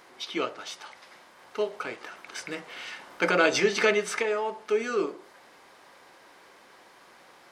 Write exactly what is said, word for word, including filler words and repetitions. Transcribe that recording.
引き渡したと書いてあるんですね。だから十字架につけようという